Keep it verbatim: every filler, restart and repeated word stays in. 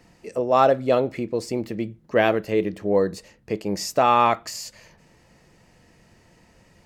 A lot of young people seem to be gravitated towards picking stocks,